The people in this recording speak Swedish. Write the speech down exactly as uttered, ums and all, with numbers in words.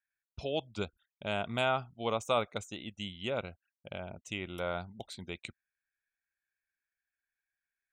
podd eh, med våra starkaste idéer eh, till eh, Boxing Day Cup.